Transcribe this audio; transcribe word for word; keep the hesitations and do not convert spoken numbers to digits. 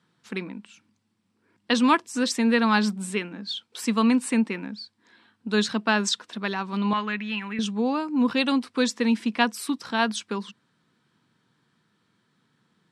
Ferimentos. As mortes ascenderam às dezenas, possivelmente centenas. Dois rapazes que trabalhavam numa olaria em Lisboa morreram depois de terem ficado soterrados pelos